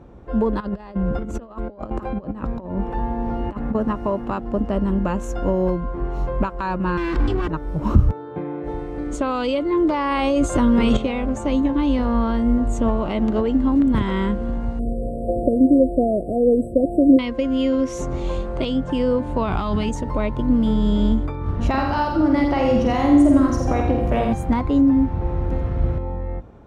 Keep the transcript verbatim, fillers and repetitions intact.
takbo na agad. So ako, takbo na ako. Takbo na ako papunta ng bus o baka maiwan ako. So, yan lang guys ang may share ko sa inyo ngayon. So, I'm going home na. Thank you for always watching my videos. Thank you for always supporting me. Shout out muna tayo dyan sa mga supportive friends natin.